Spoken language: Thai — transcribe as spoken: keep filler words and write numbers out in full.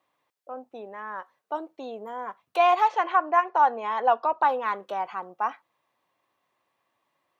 ต้นปีหน้า ต้นปีหน้า แกถ้าฉันทำดั้งตอนเนี้ย เราก็ไปงานแกทันเปล่า?